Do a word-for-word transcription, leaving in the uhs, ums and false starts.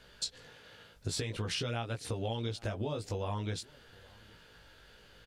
The Saints were shut out. That's the longest. That was the longest